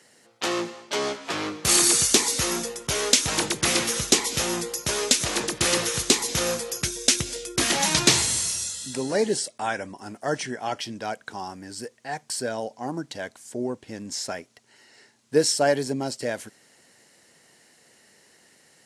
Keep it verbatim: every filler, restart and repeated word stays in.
The latest item on archery auction dot com is the X L Armortek four pin sight. This sight is a must-have for